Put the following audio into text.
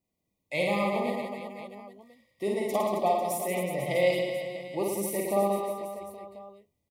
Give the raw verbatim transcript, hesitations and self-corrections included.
Ain't I a woman? Then they talk about this thing in the head. What's this they call it?